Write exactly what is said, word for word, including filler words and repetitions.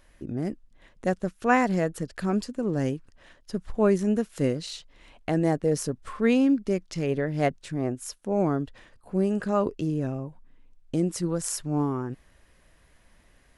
that the Flatheads had come to the lake to poison the fish, and that their supreme dictator had transformed Queen Coo Ee oh into a swan.